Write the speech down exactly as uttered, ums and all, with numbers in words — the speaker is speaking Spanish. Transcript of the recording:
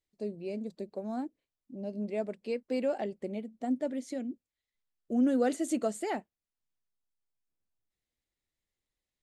estoy bien, yo estoy cómoda, no tendría por qué, pero al tener tanta presión, uno igual se psicosea.